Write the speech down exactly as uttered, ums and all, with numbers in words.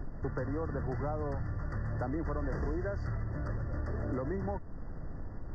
superior del juzgado también fueron destruidas. Lo mismo